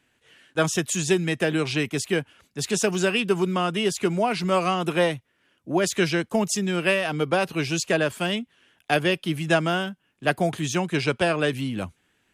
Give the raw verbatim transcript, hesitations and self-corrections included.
dans cette usine métallurgique? Est-ce que, est-ce que ça vous arrive de vous demander, est-ce que moi, je me rendrais ou est-ce que je continuerais à me battre jusqu'à la fin avec, évidemment, la conclusion que je perds la vie, là?